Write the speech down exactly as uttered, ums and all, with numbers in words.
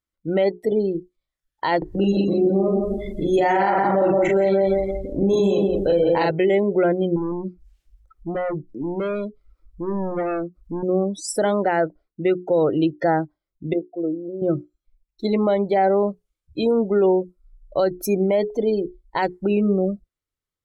metri akpinu ya mocuwe ni abelengulaninu me nu sranga beko lika bekloyinyo. Kilimanjaro inglo oti metri akpinu